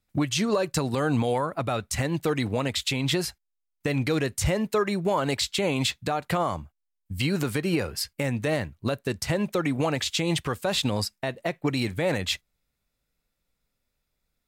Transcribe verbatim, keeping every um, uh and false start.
Would you like to learn more about ten thirty-one exchanges? Then go to ten thirty-one exchange dot com. View the videos, and then let the ten thirty-one exchange professionals at Equity Advantage